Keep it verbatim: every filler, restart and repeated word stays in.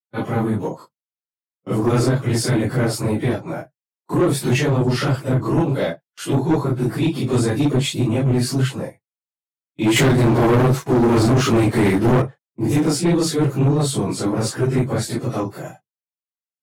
а правый бок. В глазах плясали красные пятна. Кровь стучала в ушах так громко, что хохот и крики позади почти не были слышны. Еще один поворот в полуразрушенный коридор, где-то слева сверкнуло солнце в раскрытой пасти потолка.